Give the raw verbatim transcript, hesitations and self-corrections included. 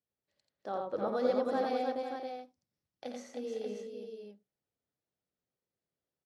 Top, ma vogliamo fare... Eh sì,